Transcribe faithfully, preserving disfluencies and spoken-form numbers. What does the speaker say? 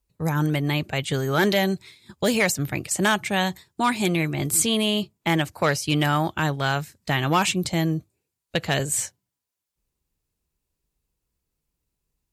Around Midnight by Julie London. We'll hear some Frank Sinatra, more Henry Mancini, and of course, you know, I love Dinah Washington because